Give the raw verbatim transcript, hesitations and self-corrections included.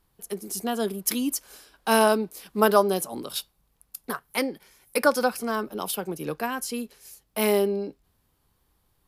Het is net een retreat, um, maar dan net anders. Nou, en ik had de dag daarna een afspraak met die locatie. En